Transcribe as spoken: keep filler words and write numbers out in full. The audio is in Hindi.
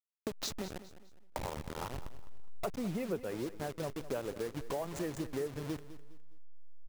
अच्छा ये बताइए, मैं आपको क्या लग रहा है कि कौन से ऐसे प्लेयर्स हैं जो